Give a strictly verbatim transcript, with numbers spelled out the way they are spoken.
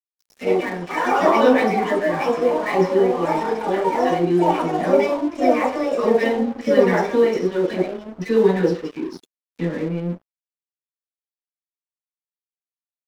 And all of these different as doing like you open to the naturally is like do windows confused. You know what I mean?